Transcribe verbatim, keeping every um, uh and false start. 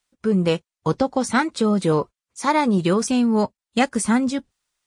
ぷんで男さん頂上、さらに稜線を約さんじゅっ